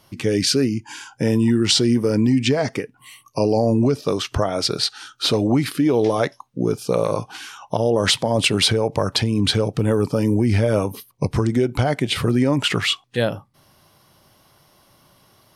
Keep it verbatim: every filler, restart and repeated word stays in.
K C, and you receive a new jacket along with those prizes. So we feel like with uh, all our sponsors' help, our team's help and everything, we have a pretty good package for the youngsters. Yeah.